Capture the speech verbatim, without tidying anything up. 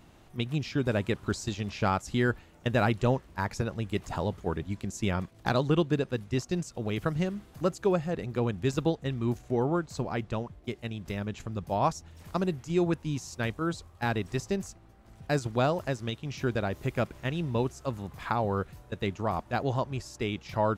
making sure that I get precision shots here and that I don't accidentally get teleported. You can see I'm at a little bit of a distance away from him. Let's go ahead and go invisible and move forward so I don't get any damage from the boss. I'm going to deal with these snipers at a distance, as well as making sure that I pick up any motes of power that they drop. That will help me stay charged